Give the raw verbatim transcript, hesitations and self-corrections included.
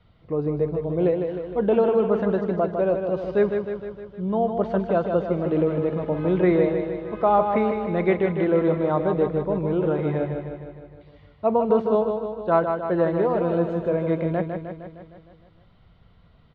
Closing देखने को मिले। और डिलीवरेबल परसेंटेज की बात करें तो सिर्फ नौ परसेंट के आसपास की हमें डिलीवरी देखने को मिल रही है, तो काफ़ी नेगेटिव डिलीवरी हमें यहाँ पे देखने को मिल रही है। अब हम दोस्तों चार्ट पे जाएंगे और एनालिसिस करेंगे कि नेक्स्ट